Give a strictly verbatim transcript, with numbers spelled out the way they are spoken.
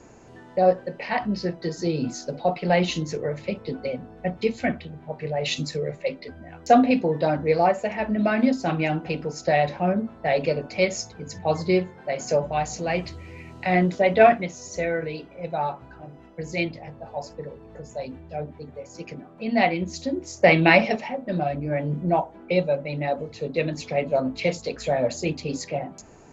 The patterns of disease, the populations that were affected then, are different to the populations who are affected now. Some people don't realise they have pneumonia. Some young people stay at home, they get a test, it's positive, they self-isolate, and they don't necessarily ever kind of present at the hospital because they don't think they're sick enough. In that instance, they may have had pneumonia and not ever been able to demonstrate it on a chest X-ray or a C T scan.